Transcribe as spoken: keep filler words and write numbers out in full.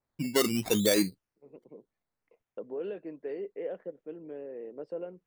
برضه مسجعين. طب بقول لك انت ايه ايه اخر فيلم مثلا